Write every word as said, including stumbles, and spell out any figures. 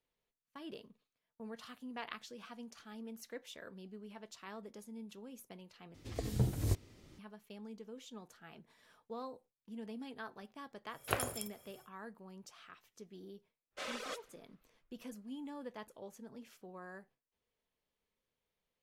fighting. When we're talking about actually having time in scripture, maybe we have a child that doesn't enjoy spending time with us. We have a family devotional time. Well, you know, they might not like that, but that's something that they are going to have to be involved in, because we know that that's ultimately for